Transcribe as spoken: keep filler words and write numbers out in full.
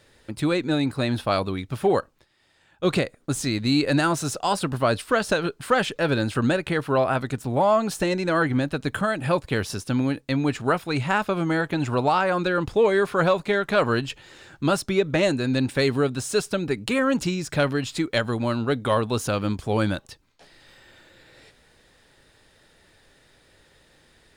point two eight million claims filed the week before. Okay, let's see. The analysis also provides fresh, ev- fresh evidence for Medicare for All advocates' long-standing argument that the current healthcare system, in, w- in which roughly half of Americans rely on their employer for healthcare coverage, must be abandoned in favor of the system that guarantees coverage to everyone regardless of employment.